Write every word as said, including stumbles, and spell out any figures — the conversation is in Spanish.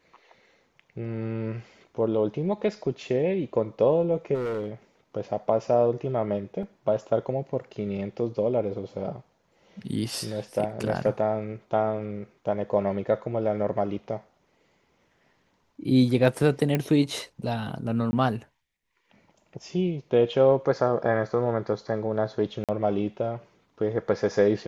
Mm, por lo último que escuché y con todo lo que pues ha pasado últimamente, va a estar como por quinientos dólares, o sea, Y no sí, está, no está claro. tan, tan, tan económica como la normalita. Y llegaste a tener Switch, la, la normal. Sí, de hecho, pues a- en estos momentos tengo una Switch normalita, pues, pues es edición